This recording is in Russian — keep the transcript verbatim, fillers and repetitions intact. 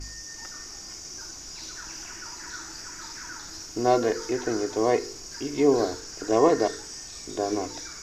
надо, это не твои дела, давай да донат.